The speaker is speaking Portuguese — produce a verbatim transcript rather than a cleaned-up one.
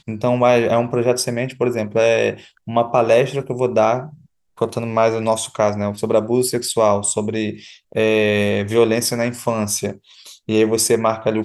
Então, é, é um projeto semente, por exemplo, é uma palestra que eu vou dar, contando mais o nosso caso, né, sobre abuso sexual, sobre é, violência na infância. E aí você marca ali